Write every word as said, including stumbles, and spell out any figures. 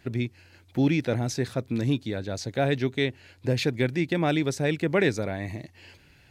भी पूरी तरह से ख़त्म नहीं किया जा सका है, जो कि दहशतगर्दी के माली वसाइल के बड़े ज़राए हैं।